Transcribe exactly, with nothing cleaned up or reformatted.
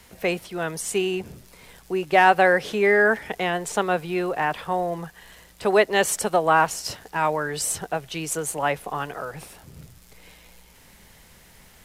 Faith U M C. We gather here, and some of you at home, to witness to the last hours of Jesus' life on earth.